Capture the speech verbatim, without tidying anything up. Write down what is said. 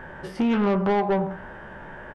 Silma Bogom